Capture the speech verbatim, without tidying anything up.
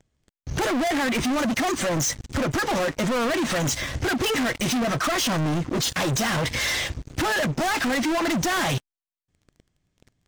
Put a red heart if you want to become friends. Put a purple heart if we're already friends. Put a pink heart if you have a crush on me, which I doubt. Put a black heart if you want me to die.